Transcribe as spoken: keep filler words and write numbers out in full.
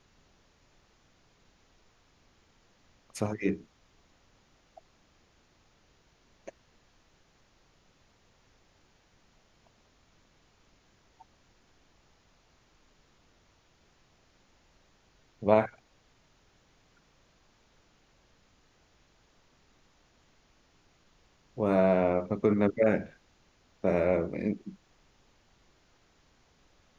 صحيح. معك. و... فكنا بقى ف...